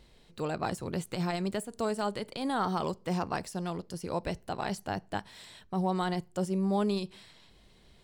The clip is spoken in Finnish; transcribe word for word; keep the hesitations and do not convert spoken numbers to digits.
tulevaisuudessa tehdä ja mitä sä toisaalta et enää halua tehdä, vaikka se on ollut tosi opettavaista. Että mä huomaan, että tosi moni